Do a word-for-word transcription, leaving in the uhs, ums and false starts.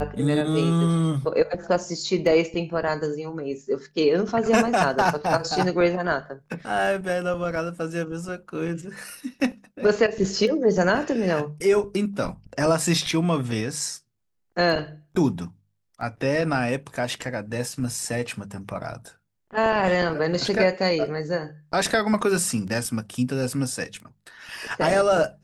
a primeira vez. Hum. Eu, eu acho que eu assisti dez temporadas em um mês. Eu fiquei, eu não fazia mais nada, só ficava assistindo Grey's Anatomy. Ai, minha namorada fazia a mesma coisa. Você assistiu Grey's Anatomy, não? Eu, então, ela assistiu uma vez Ah, tudo. Até na época, acho que era a décima sétima temporada. caramba, eu não Acho que, cheguei até aí, mas ah, acho que era alguma coisa assim, décima quinta, décima sétima. Aí certo. ela